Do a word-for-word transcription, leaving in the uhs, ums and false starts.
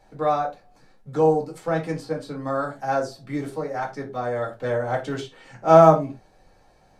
They brought gold, frankincense, and myrrh, as beautifully acted by our, by our actors. Um,